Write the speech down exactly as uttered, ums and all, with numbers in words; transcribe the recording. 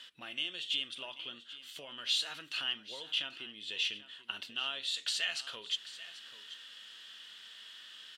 My name is James Laughlin, former seven-time world champion musician and now success coach.